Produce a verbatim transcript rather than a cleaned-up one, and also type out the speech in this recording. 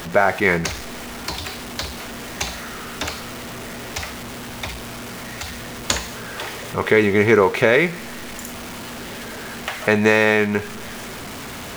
back in. Okay, you're gonna hit OK. And then